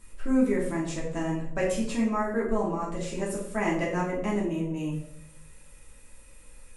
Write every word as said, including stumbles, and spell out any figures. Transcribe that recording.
Prove your friendship, then, by teaching Margaret Wilmot that she has a friend and not an enemy in me.